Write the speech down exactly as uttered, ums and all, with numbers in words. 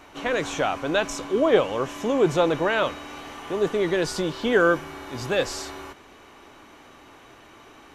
Mechanics shop, and that's oil or fluids on the ground. The only thing you're going to see here is this.